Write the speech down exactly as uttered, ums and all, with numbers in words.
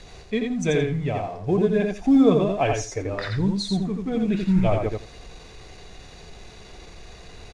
Im selben Jahr wurde der frühere Eiskeller nun zu gewöhnlichem Lager